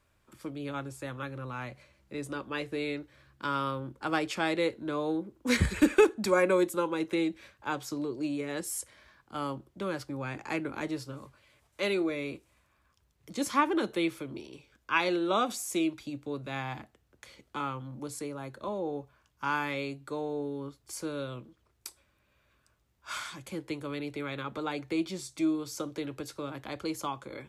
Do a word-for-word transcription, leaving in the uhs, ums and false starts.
for me, honestly. I'm not gonna lie. It is not my thing. Um, have I tried it? No. Do I know it's not my thing? Absolutely, yes. Um, don't ask me why. I know. I just know. Anyway, just having a thing for me. I love seeing people that um would say like, oh, I go to, I can't think of anything right now, but like they just do something in particular. Like I play soccer.